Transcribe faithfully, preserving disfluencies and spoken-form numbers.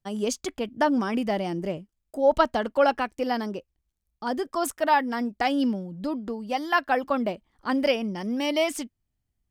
ಎಷ್ಟ್ ಕೆಟ್ದಾಗ್ ಮಾಡಿದಾರೆ ಅಂದ್ರೆ ಕೋಪ ತಡ್ಕೊಳಕ್ಕಾಗ್ತಿಲ್ಲ ನಂಗೆ. ಅದ್ಕೋಸ್ಕರ ನನ್ ಟೈಮು, ದುಡ್ಡು ಎಲ್ಲ ಕಳ್ಕೊಂಡೆ ಅಂದ್ರೆ ನನ್ಮೇಲೇ ಸಿಟ್